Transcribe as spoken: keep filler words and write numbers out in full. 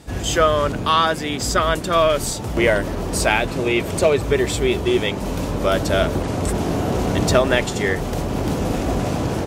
Sean, Ozzy, Santos. We are sad to leave. It's always bittersweet leaving, but uh, until next year.